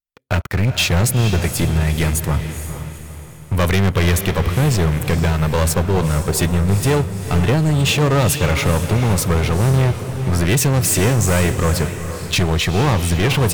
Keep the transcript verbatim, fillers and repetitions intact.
Открыть частное детективное агентство. Во время поездки в Абхазию, когда она была свободна от повседневных дел, Андриана еще раз хорошо обдумала свое желание, взвесила все «за» и «против». Чего-чего, а взвешивать